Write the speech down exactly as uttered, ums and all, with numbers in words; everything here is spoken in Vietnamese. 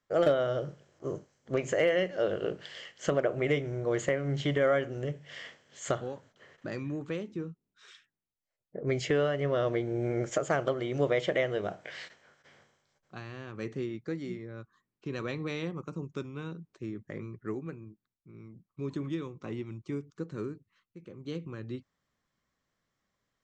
Đó là mình sẽ ở sân vận động Mỹ Đình ngồi xem G-Dragon ấy. Sợ. Ủa, bạn mua vé chưa? Mình chưa, nhưng mà mình sẵn sàng tâm lý mua vé chợ đen rồi bạn. À, vậy thì có gì ờ, khi nào bán vé mà có thông tin á thì bạn rủ mình ừ, mua chung với luôn, tại vì mình chưa có thử cái cảm giác mà đi